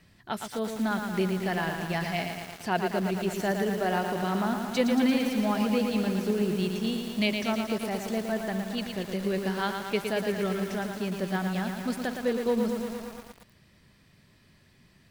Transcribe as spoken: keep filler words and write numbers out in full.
अफसोसनाक दिन करार दिया है। साबिक अमरीकी सदर बराक ओबामा, जिन्होंने इस मुआहिदे की मंजूरी दी थी, ने ट्रंप के फैसले पर तनकीद करते हुए कहा कि सदर डोनाल्ड ट्रंप की इंतजामिया मुस्तकबिल को